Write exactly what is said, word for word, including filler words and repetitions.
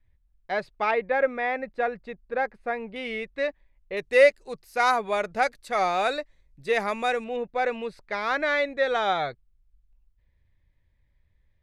Spiderman चलचित्रक सङ्गीत एतेक उत्साहवर्धक छल जे हमर मुँह पर मुस्कान आनि देलक।